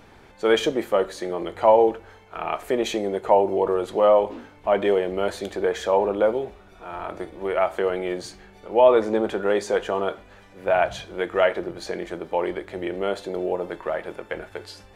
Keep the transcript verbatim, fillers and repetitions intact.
So they should be focusing on the cold, uh, finishing in the cold water as well, ideally immersing to their shoulder level. Uh, the, our feeling is that while there's limited research on it, that the greater the percentage of the body that can be immersed in the water, the greater the benefits